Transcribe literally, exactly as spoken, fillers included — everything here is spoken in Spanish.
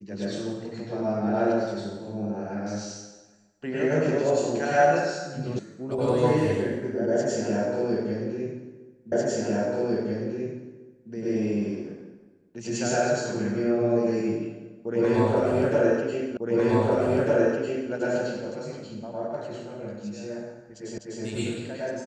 Ya son un poquito más largas, que son como más, primero que todo son caras, y dos, uno oye efectos especiales, y ya todo depende, y ya todo depende de, de si sabes escoger bien a dónde ir. Por ejemplo, a mí me parece que, por ejemplo, a mí me parece que las salchipapas en Quimpapa, que es una franquicia que se, se, se, se, se,